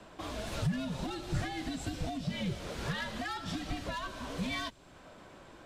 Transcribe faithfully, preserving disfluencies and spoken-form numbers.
Le retrait de ce projet, un large débat et un